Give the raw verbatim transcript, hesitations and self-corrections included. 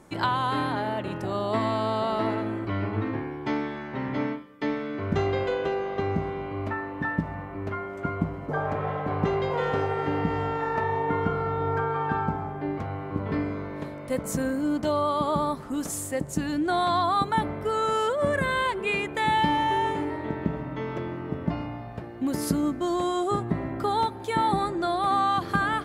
ありと鉄道敷設の枕木で結ぶ故郷の母